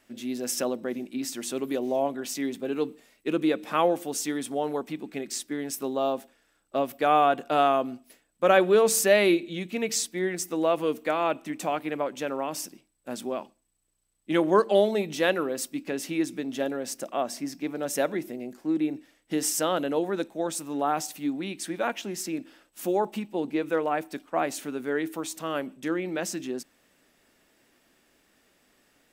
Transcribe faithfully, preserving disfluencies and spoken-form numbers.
Jesus celebrating Easter. So it'll be a longer series, but it'll it'll be a powerful series, one where people can experience the love of God. Um, but I will say you can experience the love of God through talking about generosity as well. You know, we're only generous because he has been generous to us. He's given us everything, including his son. And over the course of the last few weeks, we've actually seen four people give their life to Christ for the very first time during messages